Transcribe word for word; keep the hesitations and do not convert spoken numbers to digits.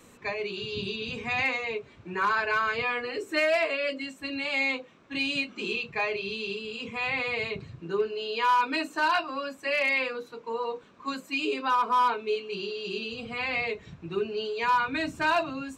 करी है, नारायण से जिसने प्रीति करी है, दुनिया में सबसे उसको खुशी वहाँ मिली है, दुनिया में सब